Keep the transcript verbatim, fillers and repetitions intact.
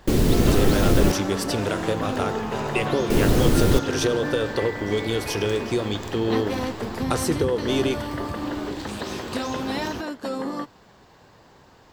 Zejména ten příběh s tím drakem a tak. Jako, jak moc se to drželo toho původního středověkého mýtu, asi do míry,